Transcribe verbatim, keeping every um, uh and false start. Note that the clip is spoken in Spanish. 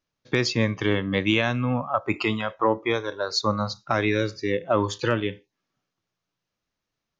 Especie entre mediano a pequeña propia de las zonas áridas de Australia.